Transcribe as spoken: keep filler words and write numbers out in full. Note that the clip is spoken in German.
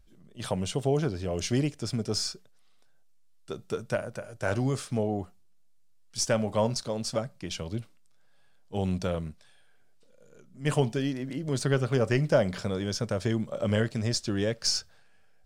ich kann mir schon vorstellen, das ist ja auch schwierig, dass man das, den, den, den, den Ruf mal, bis der mal ganz, ganz weg ist, oder? Und ähm, mir kommt, ich, ich muss da gerade ein bisschen an Ding denken, ich weiß nicht, der Film American History X,